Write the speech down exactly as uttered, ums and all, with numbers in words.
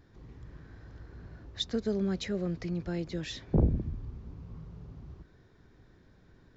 что толмачевым ты не пойдешь